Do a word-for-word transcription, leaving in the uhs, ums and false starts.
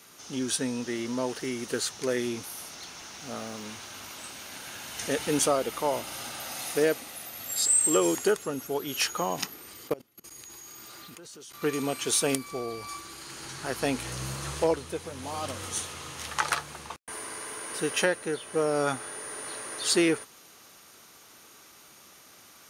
using the multi-display um, inside the car. They're a little different for each car, but this is pretty much the same for, I think, all the different models. To check if, uh, see if